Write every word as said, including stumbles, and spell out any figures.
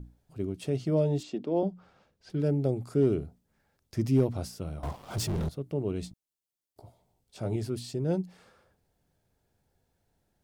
그리고 최희원 씨도 슬램덩크 드디어 봤어요 하시면서 또 노래 신고, 장희수 씨는